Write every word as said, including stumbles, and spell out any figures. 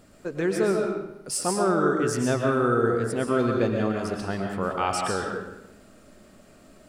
There's a summer is never it's never really been known as a time for Oscar